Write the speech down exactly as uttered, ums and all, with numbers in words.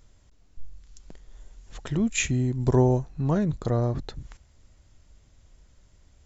включи бро майнкрафт